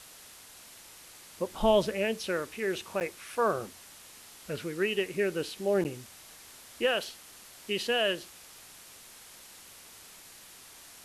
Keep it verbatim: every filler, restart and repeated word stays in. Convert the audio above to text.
But Paul's answer appears quite firm as we read it here this morning. Yes, he says,